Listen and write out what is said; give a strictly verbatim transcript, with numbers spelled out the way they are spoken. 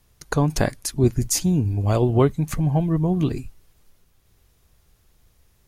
contact with the team while working from home remotely.